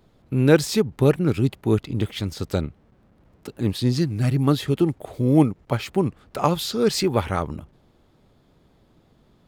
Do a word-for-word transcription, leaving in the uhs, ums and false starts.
نرسہِ بٔر نہٕ رٕتۍ پٲٹھۍ انجكشن سٕژن تہٕ أمۍ سٕنزِ نرِ منز ہیوٚتن خوٗن پشپُن تہٕ آو سٲرِسٕے وہراونہٕ۔